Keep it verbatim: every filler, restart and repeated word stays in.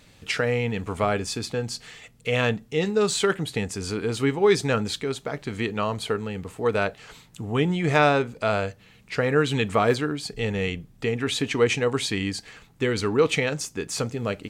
train and provide assistance. And in those circumstances, as we've always known, this goes back to Vietnam certainly and before that, when you have uh, trainers and advisors in a dangerous situation overseas, there's a real chance that something like